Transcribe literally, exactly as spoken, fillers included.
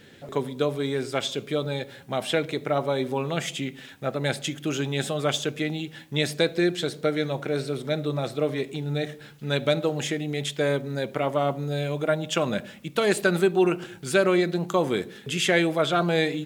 Covidowy jest zaszczepiony, ma wszelkie prawa i wolności, natomiast ci, którzy nie są zaszczepieni, niestety przez pewien okres ze względu na zdrowie innych będą musieli mieć te prawa ograniczone. I to jest ten wybór zero-jedynkowy. Dzisiaj uważamy,